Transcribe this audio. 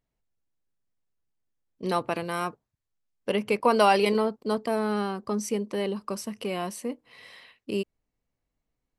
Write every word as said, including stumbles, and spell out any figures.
No, para nada. Pero es que cuando alguien no, no está consciente de las cosas que hace